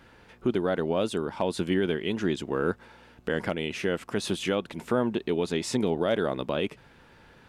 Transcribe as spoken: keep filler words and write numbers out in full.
who the rider was or how severe their injuries were. Barron County Sheriff Chris Fitzgerald confirmed it was a single rider on the bike.